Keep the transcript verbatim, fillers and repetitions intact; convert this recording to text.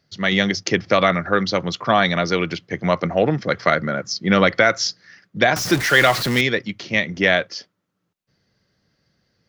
my youngest kid fell down and hurt himself and was crying, and I was able to just pick him up and hold him for like five minutes. You know, like that's that's the trade-off to me that you can't get